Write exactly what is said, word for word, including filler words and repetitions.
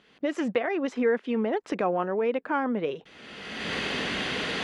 Missus Berry was here a few minutes ago on her way to Carmody.